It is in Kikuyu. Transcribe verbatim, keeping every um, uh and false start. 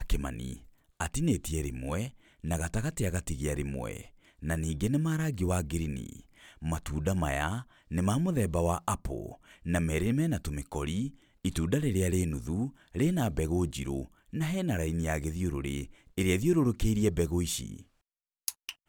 Kimani atinĩtie rimwe na gatagati agatigia rimwe na ningĩ nĩ marangi wa ngirini. Matunda maya nĩ ma mũthemba wa apple na merĩ mena tũmĩkori. Itunda rĩrĩa rĩ nuthu rĩna mbegũ njirũ na hena raini ya gĩthiũrũrĩ ĩrĩa ĩthiũrũrũkĩirie mbegũ ici.